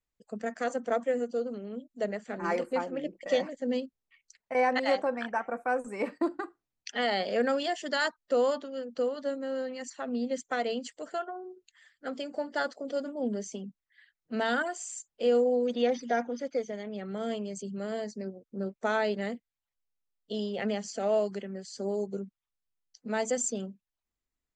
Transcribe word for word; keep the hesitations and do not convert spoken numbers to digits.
Comprar casa própria para todo mundo, da minha Ah, família. eu Minha família é faria. pequena também. É, a minha também dá para fazer. É, eu não ia ajudar todo, todas as minhas famílias, parentes, porque eu não, não tenho contato com todo mundo, assim. Mas eu iria ajudar com certeza, né? Minha mãe, minhas irmãs, meu, meu pai, né? E a minha sogra, meu sogro. Mas assim.